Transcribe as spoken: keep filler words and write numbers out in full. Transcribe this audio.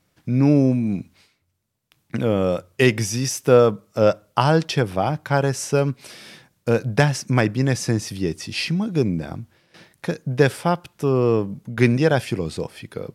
Nu uh, există uh, altceva care să uh, dea mai bine sens vieții. Și mă gândeam că, de fapt, uh, gândirea filozofică,